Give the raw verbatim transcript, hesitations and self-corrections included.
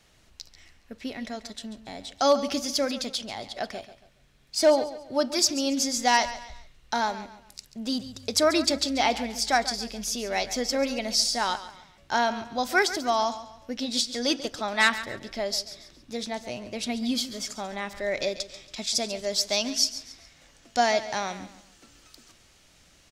Repeat until touching edge. Oh, because it's already touching edge. Okay. So what this means is that um, the it's already touching the edge when it starts, as you can see, right? So it's already going to stop. Um, well, first of all, we can just delete the clone after, because there's nothing, there's no use for this clone after it touches any of those things. But um,